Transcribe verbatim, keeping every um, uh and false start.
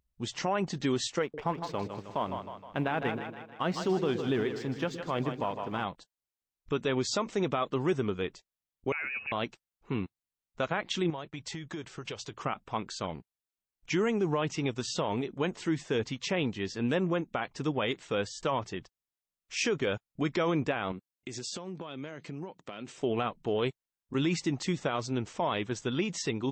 was trying to do a straight punk song for fun, and adding, I saw those lyrics and just kind of barked them out. But there was something about the rhythm of it, where like, hmm, that actually might be too good for just a crap punk song. During the writing of the song it went through thirty changes and then went back to the way it first started. Sugar, We're Going Down, is a song by American rock band Fall Out Boy, released in two thousand five as the lead single